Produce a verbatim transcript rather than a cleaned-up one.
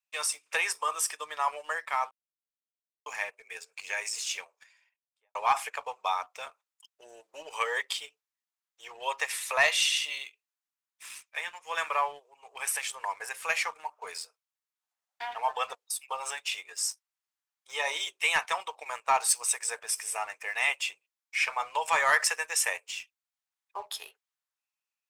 assim, três bandas que dominavam o mercado do rap mesmo, que já existiam. O África Bambata, o Bull Herc e o outro é Flash... Aí eu não vou lembrar o, o restante do nome, mas é Flash alguma coisa. É uma banda, são bandas antigas. E aí tem até um documentário, se você quiser pesquisar na internet, chama Nova York setenta e sete. Ok.